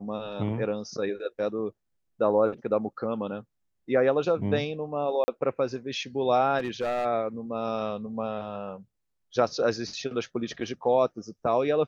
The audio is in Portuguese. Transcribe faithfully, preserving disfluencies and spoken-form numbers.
uma hum. herança aí até do, da lógica da mucama, né? E aí ela já hum. vem numa para fazer vestibular e já numa, numa já assistindo às políticas de cotas e tal, e ela